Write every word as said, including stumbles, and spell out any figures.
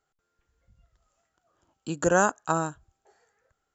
игра а